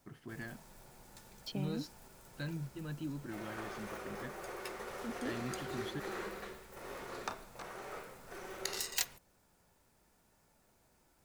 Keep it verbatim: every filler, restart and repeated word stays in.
por fuera sí. no es tan llamativo, pero igual es importante. Uh-huh. Hay muchos cruces.